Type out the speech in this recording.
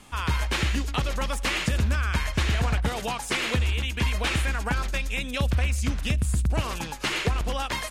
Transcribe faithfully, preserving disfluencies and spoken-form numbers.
You other brothers can't deny. Yeah, when a girl walks in with an itty bitty waist and a round thing in your face, you get sprung. Wanna pull up?